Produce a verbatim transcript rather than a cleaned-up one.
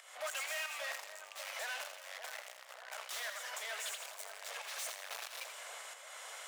Want the mailman? And I, I don't care if I'm merely